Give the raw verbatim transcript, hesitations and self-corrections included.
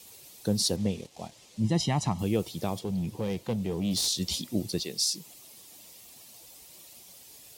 跟审美有关。你在其他场合也有提到说你会更留意实体物这件事。